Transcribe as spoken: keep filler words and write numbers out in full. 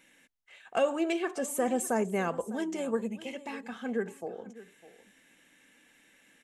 Oh, we may have to set aside now, but one day we're going to get it back a hundredfold.